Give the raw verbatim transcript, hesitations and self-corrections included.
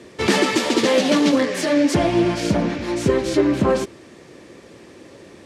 Playing with temptation, searching for